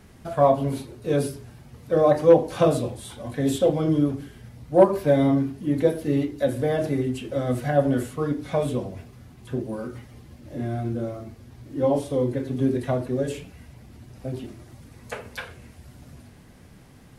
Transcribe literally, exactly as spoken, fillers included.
Problems is they're like little puzzles, okay? So when you work them, you get the advantage of having a free puzzle to work, and uh, you also get to do the calculation. Thank you.